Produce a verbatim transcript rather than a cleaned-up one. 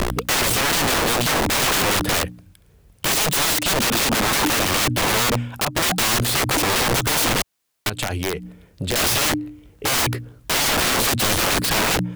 चाहिए, जैसे एक